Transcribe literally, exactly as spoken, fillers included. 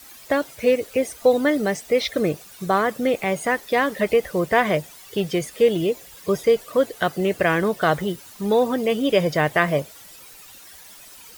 तब फिर इस कोमल मस्तिष्क में बाद में ऐसा क्या घटित होता है कि जिसके लिए उसे खुद अपने प्राणों का भी मोह नहीं रह जाता है।